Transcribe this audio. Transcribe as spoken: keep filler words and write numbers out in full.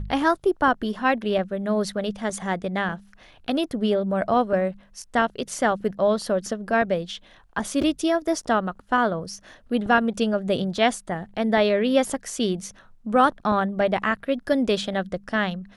A healthy puppy hardly ever knows when it has had enough, and it will, moreover, stuff itself with all sorts of garbage. Acidity of the stomach follows, with vomiting of the ingesta, and diarrhea succeeds, brought on by the acrid condition of the chyme.